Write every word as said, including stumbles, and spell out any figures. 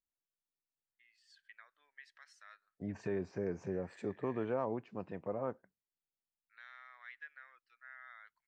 Isso, final do mês passado. E você você- você já assistiu tudo já? A última temporada? Não, ainda não. Eu tô na. Como